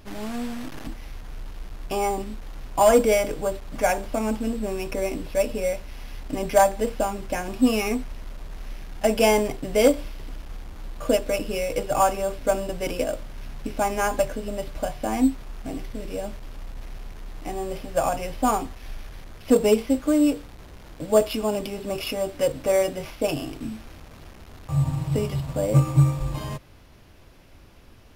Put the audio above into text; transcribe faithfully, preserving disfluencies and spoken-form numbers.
And all I did was drag the song onto Windows Movie Maker, and it's right here. And I dragged this song down here. Again, this clip right here is audio from the video. You find that by clicking this plus sign right next to the video. And then this is the audio song. So basically, what you want to do is make sure that they're the same. So you just play it.